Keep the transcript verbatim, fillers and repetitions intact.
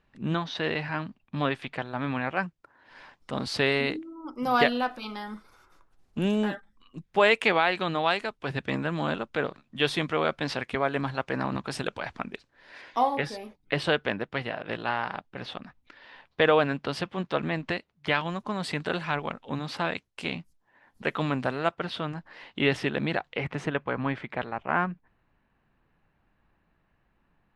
no se dejan modificar la memoria RAM. Entonces, Mm, no ya vale la pena. mm, Claro. puede que valga o no valga, pues depende del modelo, pero yo siempre voy a pensar que vale más la pena a uno que se le pueda expandir. Ok. Es, eso depende pues ya de la persona. Pero bueno, entonces puntualmente, ya uno conociendo el hardware, uno sabe qué recomendarle a la persona y decirle, mira, este se le puede modificar la RAM,